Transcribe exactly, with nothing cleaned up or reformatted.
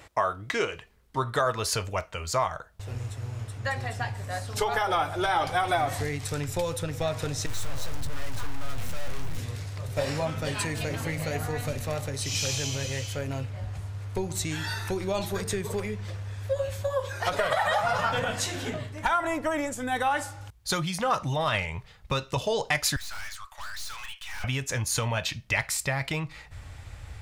are good, regardless of what those are. Don't close that because that's all. Talk out loud, loud, out loud. three, twenty-four, twenty-five, twenty-six, twenty-seven, twenty-eight, twenty-nine, thirty, thirty-one, thirty-two, thirty-three, thirty-four, thirty-five, thirty-six, thirty-seven, thirty-eight, thirty-nine, forty, forty-one, forty-two, forty, forty-four. Okay. How many ingredients in there, guys? So he's not lying, but the whole exercise requires so many caveats and so much deck stacking